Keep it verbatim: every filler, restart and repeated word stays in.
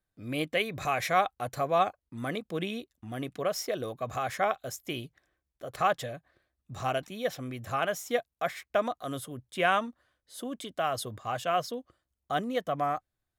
मैतैभाषा अथवा मणिपुरी मणिपुरस्य लोकभाषा अस्ति तथा च भारतीयसंविधानस्य अष्टम अनुसूच्यां सूचितासु भाषासु अन्यतमा अस्ति।